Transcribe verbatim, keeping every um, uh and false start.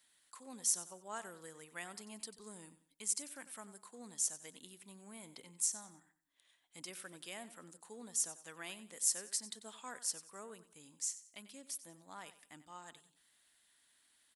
Coolness of a water lily rounding into bloom is different from the coolness of an evening wind in summer, and different again from the coolness of the rain that soaks into the hearts of growing things and gives them life and body.